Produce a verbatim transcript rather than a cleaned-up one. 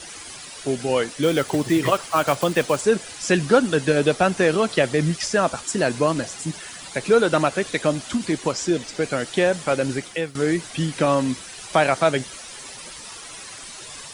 Oh boy. Là, le côté rock francophone était possible. C'est le gars de, de, de Pantera qui avait mixé en partie l'album, asti. Fait que là, là, dans ma tête, c'était comme tout est possible. Tu peux être un keb, faire de la musique heavy, puis comme faire affaire avec